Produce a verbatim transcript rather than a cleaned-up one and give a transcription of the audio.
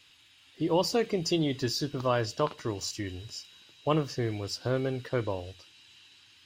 He also continued to supervise doctoral students, one of whom was Hermann Kobold.